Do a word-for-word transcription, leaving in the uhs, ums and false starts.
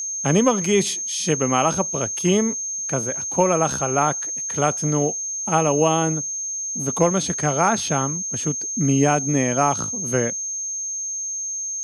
אני מרגיש שבמהלך הפרקים, כזה, הכל הלך חלק, הקלטנו על הוואן, וכל מה שקרה שם, פשוט מיד נערך, ו...